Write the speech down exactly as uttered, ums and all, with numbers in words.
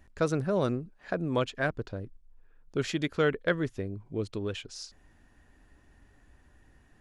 Cousin Helen hadn't much appetite, though she declared everything was delicious.